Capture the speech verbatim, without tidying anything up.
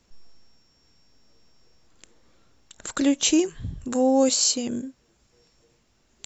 включи восемь